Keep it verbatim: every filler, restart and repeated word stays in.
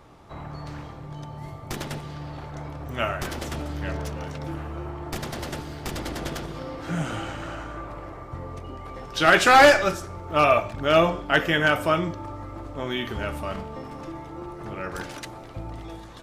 Alright, it's the camera light. Should I try it? Let's... Oh, no? I can't have fun? Only you can have fun. Whatever.